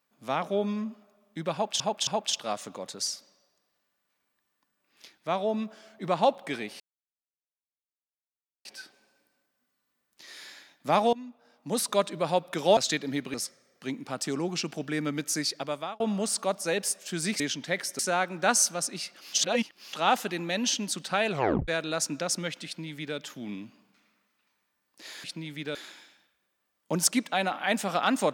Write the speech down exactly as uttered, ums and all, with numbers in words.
Warum überhaupt Haupt, Hauptstrafe Gottes? Warum überhaupt Gericht? Warum muss Gott überhaupt geräumt? Das steht im Hebräischen, das bringt ein paar theologische Probleme mit sich. Aber warum muss Gott selbst für sich den Text sagen, das, was ich strafe, den Menschen zuteil werden lassen, das möchte ich nie wieder tun. Ich nie wieder. Und es gibt eine einfache Antwort